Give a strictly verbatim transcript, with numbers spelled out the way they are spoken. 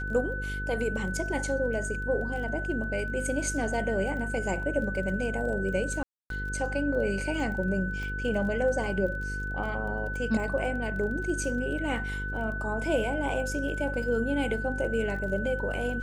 đúng. Tại vì bản chất là cho dù là dịch vụ hay là bất kỳ một cái business nào ra đời á, nó phải giải quyết được một cái vấn đề đau đầu gì đấy cho cho cái người khách hàng của mình thì nó mới lâu dài được. uh, Thì ừ. cái của em là đúng. Thì chị nghĩ là uh, có thể là em suy nghĩ theo cái hướng như này được không? Tại vì là cái vấn đề của em